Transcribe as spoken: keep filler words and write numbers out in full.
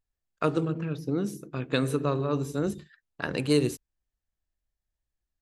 Adım atarsanız, arkanıza dal alırsanız yani gerisi